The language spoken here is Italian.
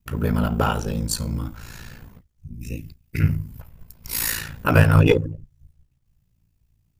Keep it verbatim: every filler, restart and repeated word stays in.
problema alla base, insomma. Sì. Vabbè, no, io